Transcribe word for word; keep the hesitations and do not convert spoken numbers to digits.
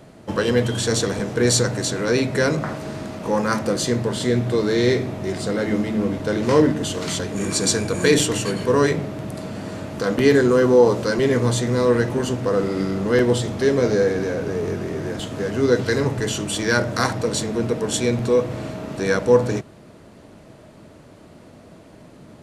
El acompañamiento que se hace a las empresas que se radican con hasta el cien por ciento del salario mínimo vital y móvil, que son seis mil sesenta pesos hoy por hoy. También, el nuevo, también hemos asignado recursos para el nuevo sistema de, de, de, de, de ayuda que tenemos, que es subsidiar hasta el cincuenta por ciento de aportes.